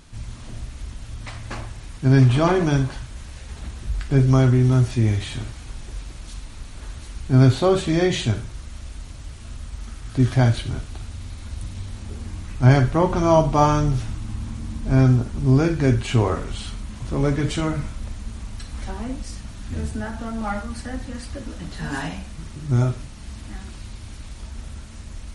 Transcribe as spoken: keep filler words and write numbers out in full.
And enjoyment is my renunciation. And association, detachment. I have broken all bonds and ligatures. What's a ligature? Ties. Isn't that what Margot said yesterday? A tie. Yeah.